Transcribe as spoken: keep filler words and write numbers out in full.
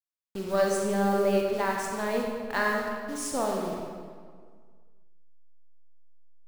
He was here late last night and he saw you.